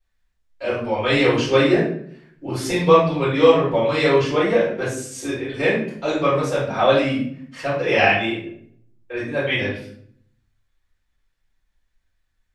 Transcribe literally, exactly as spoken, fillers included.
أربعمية وشوية، والصين برضو مليار أربعمية وشوية، بس الهند أكبر مثلا بحوالي خم... يعني تلاتين أربعين ألف.